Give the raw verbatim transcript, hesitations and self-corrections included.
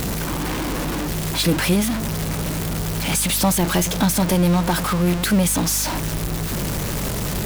Je l'ai prise. La substance a presque instantanément parcouru tous mes sens.